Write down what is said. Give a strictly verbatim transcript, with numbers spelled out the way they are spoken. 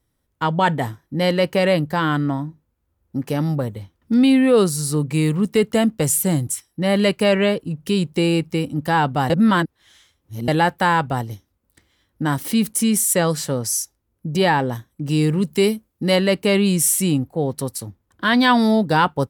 agbada n'elekere nke anọ nke mgbede. Mmiri ozuzo ga-erute ten pasenti n'elekere nke iteghete nke abalị ma belata abalị na fifty Celsius dị ala ga-erute n'elekere isii nke ụtụtụ. Anyanwụ ga-apụta